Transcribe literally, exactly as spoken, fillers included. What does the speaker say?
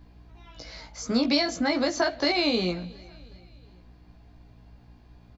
с небесной высоты.